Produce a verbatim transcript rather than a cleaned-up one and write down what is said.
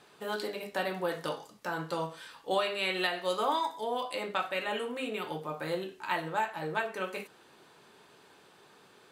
El dedo tiene que estar envuelto tanto o en el algodón o en papel aluminio o papel albal, albal creo que